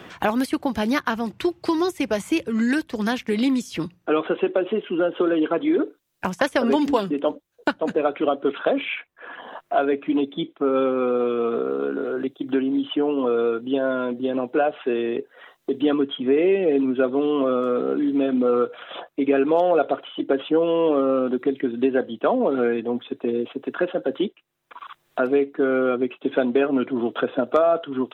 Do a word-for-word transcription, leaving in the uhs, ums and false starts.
Alors Monsieur Compagna, avant tout, comment s'est passé le tournage de l'émission ? Alors ça s'est passé sous un soleil radieux. Alors ça c'est un bon point. Des tem- températures un peu fraîches, avec une équipe, euh, l'équipe de l'émission euh, bien, bien en place et, et bien motivée. Et nous avons euh, eu même euh, également la participation euh, de quelques des habitants. Euh, et donc c'était, c'était très sympathique. Avec, euh, avec Stéphane Bern, toujours très sympa, toujours